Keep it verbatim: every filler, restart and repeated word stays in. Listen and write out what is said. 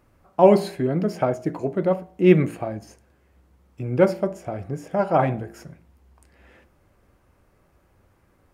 ausführen. Das heißt, die Gruppe darf ebenfalls in das Verzeichnis hereinwechseln.